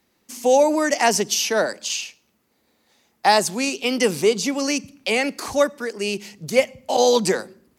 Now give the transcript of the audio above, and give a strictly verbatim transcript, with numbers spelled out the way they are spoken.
forward as a church, as we individually and corporately get older,